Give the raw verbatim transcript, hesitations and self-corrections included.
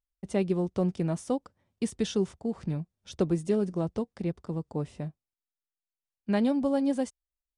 Натягивал тонкий носок и спешил в кухню, чтобы сделать глоток крепкого кофе. На нем была не застегнута